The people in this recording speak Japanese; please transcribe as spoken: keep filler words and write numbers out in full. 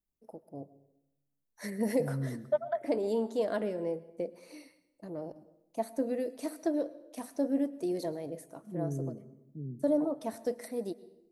ここ、こうこの中に現金あるよねって、あの、キャフトブル、キャフトブル、キャフトブルって言うじゃないですか、フランス語で。それもキャフトクレディ